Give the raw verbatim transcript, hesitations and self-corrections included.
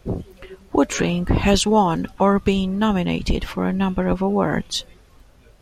Woodring has won or been nominated for a number of awards.